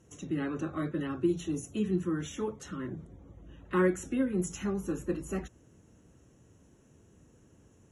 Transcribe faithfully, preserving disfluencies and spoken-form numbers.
to be able to open our beaches even for a short time. Our experience tells us that it's actually